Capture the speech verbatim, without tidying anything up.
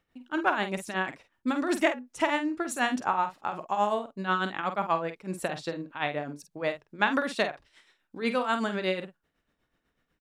on buying a snack. Members get ten percent off of all non-alcoholic concession items with membership. Regal Unlimited